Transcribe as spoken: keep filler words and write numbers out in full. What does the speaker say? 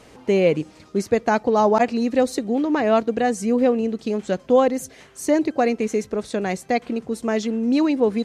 O espetáculo ao ar livre é o segundo maior do Brasil, reunindo quinhentos atores, cento e quarenta e seis profissionais técnicos, mais de mil envolvidos